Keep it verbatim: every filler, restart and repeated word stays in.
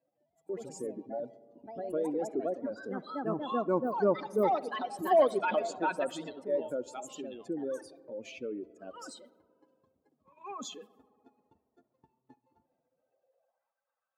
Of course I saved it, man. Playing against the Whitemaster. No, no, no, no, no, no. Forward touch. Can't touch. Can't touch. Two mils. I'll show you taps. Oh, shit.